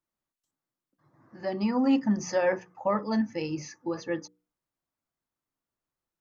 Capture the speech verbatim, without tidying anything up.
The newly conserved Portland face was retired.